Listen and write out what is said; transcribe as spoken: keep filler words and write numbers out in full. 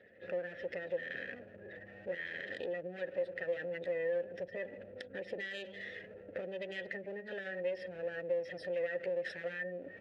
geográfica de las muertes que había a mi alrededor. Entonces, al final, cuando tenía las canciones hablaban de eso, hablaban de esa soledad que dejaban